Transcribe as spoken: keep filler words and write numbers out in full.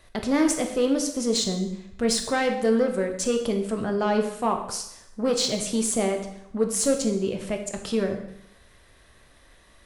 At last a famous physician prescribed the liver taken from a live fox, which, as he said, would certainly effect a cure.